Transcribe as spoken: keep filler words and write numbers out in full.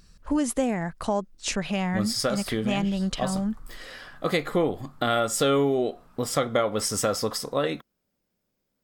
who is there, called Traherne in a commanding tone. Awesome. Okay, cool. Uh, so let's talk about what success looks like.